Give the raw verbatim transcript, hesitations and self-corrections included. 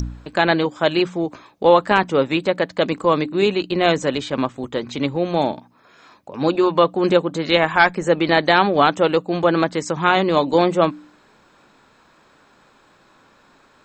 kana ni uhalifu wa wakati wa vita katika mikoa miwili inayozalisha mafuta nchini humo. Kwa mujibu wa makundi ya kutetea haki za binadamu, watu waliokumbwa na mateso hayo ni wagonjwa